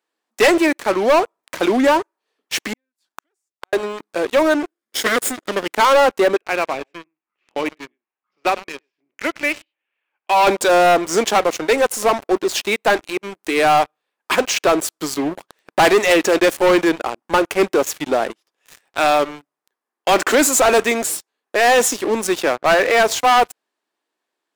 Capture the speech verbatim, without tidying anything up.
Daniel Kaluuya, Kaluuya spielt einen äh, jungen, schwarzen Amerikaner, der mit einer weißen Freundin zusammen ist. Glücklich. Und ähm, sie sind scheinbar schon länger zusammen und es steht dann eben der Anstandsbesuch bei den Eltern der Freundin an. Man kennt das vielleicht. Ähm, und Chris ist allerdings, er ist sich unsicher, weil er ist schwarz,